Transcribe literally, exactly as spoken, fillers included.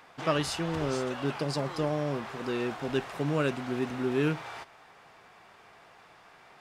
apparitions euh, de temps en temps pour des, pour des promos à la W W E.